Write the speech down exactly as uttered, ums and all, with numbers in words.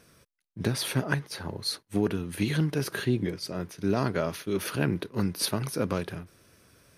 Das Vereinshaus wurde während des Krieges als Lager für Fremd- und Zwangsarbeiter